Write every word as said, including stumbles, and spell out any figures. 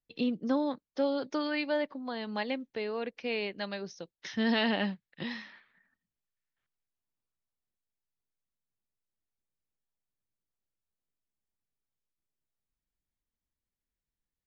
Y no, todo, todo iba de como de mal en peor que no me gustó.